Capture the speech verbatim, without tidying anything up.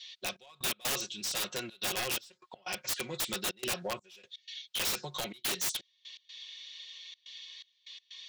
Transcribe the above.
La boîte de base est une centaine de dollars. Je ne sais pas combien, parce que moi, tu m'as donné la boîte, je ne sais pas combien qu'elle dit.